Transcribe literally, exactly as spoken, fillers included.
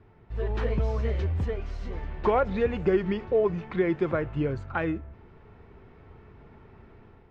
God really gave me all these creative ideas. I